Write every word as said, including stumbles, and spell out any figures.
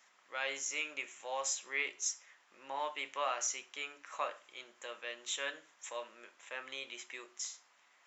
rising divorce rates, more people are seeking court intervention for family disputes.